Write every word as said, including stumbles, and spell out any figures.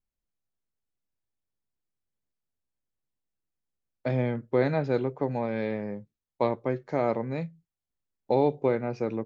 Eh, pueden hacerlo como de papa y carne o pueden hacerlo